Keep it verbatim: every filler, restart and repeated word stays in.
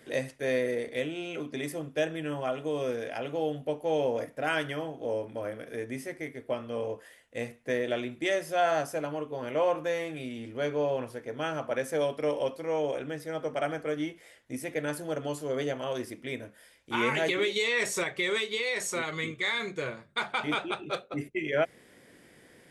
Este, él utiliza un término algo, de- algo un poco extraño, o, o, eh, dice que, que cuando este, la limpieza hace el amor con el orden y luego no sé qué más, aparece otro, otro, él menciona otro parámetro allí, dice que nace un hermoso bebé llamado disciplina. Y es ¡Ay, qué allí. belleza! ¡Qué belleza! Me encanta. Sí, sí, sí,